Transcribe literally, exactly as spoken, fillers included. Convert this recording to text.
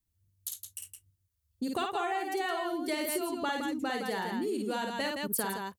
Ìkọ́kọrẹ́ jẹ́ oúnjẹ tí ó gbajúgbajà ní ìlú Abẹ́òkúta.